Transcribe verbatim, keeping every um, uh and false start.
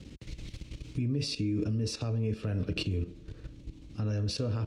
We miss you and miss having a friend like you, and I am so happy